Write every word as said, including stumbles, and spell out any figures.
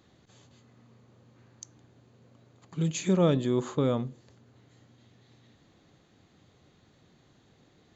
включи радио фм